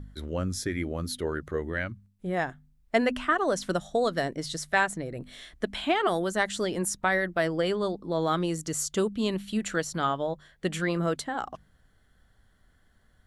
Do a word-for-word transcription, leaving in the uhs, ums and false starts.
One City, One Story program. Yeah. And the catalyst for the whole event is just fascinating. The panel was actually inspired by Leila Lalami's dystopian futurist novel, The Dream Hotel.